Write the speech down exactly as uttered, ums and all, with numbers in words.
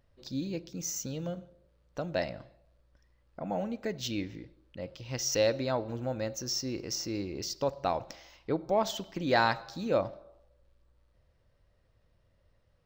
aqui e aqui em cima também. Ó. É uma única div, né, que recebe em alguns momentos esse, esse, esse total. Eu posso criar aqui, ó,